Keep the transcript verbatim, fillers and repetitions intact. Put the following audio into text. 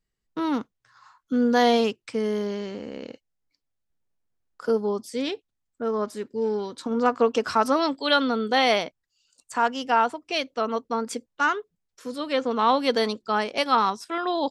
응. 근데 그, 그 뭐지? 그래가지고 정작 그렇게 가정은 꾸렸는데 자기가 속해 있던 어떤 집단 부족에서 나오게 되니까 애가 술로